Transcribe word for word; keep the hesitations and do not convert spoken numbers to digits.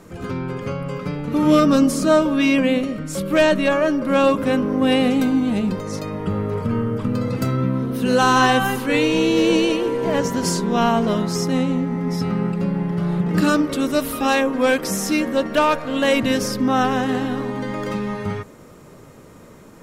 Woman so weary, spread your unbroken wings. Fly free as the swallow sings. Come to the fireworks, see the dark lady smile.